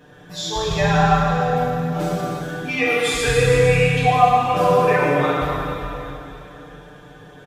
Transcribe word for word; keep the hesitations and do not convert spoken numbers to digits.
Sonhar, e eu sei que o amor é uma